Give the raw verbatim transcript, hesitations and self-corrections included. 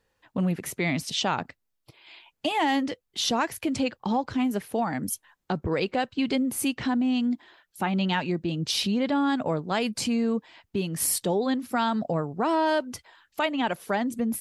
when we've experienced a shock. And shocks can take all kinds of forms. A breakup you didn't see coming, finding out you're being cheated on or lied to, being stolen from or robbed, finding out a friend's been